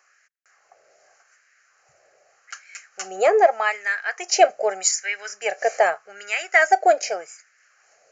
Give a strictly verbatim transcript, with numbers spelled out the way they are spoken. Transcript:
У меня нормально, а ты чем кормишь своего сберкота? У меня еда закончилась.